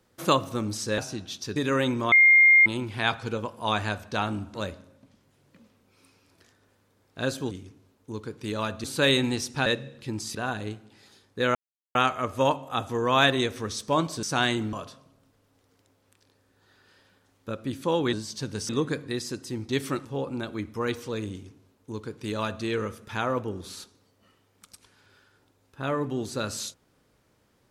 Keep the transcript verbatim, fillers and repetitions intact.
of them passage to considering my upbringing, how could I have done badly? As we'll look at the idea, see in this passage today, there are a, vo- a variety of responses, same God. But before we to the, look at this, it's important that we briefly look at the idea of parables. Parables are